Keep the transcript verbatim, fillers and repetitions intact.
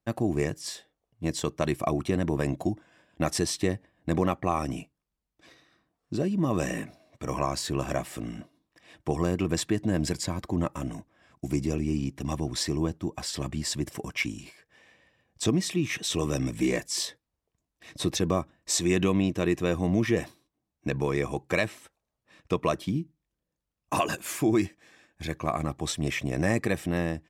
Jakou věc? Něco tady v autě nebo venku, na cestě nebo na pláni? Zajímavé, prohlásil Hrafn. Pohlédl ve zpětném zrcátku na Anu. Uviděl její tmavou siluetu a slabý svit v očích. Co myslíš slovem věc? Co třeba svědomí tady tvého muže? Nebo jeho krev? To platí? Ale fuj, řekla Ana posměšně. Ne, krev ne,